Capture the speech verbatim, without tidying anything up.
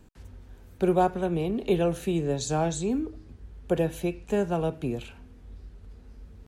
Probablement era el fill de Zòsim, prefecte de l'Epir.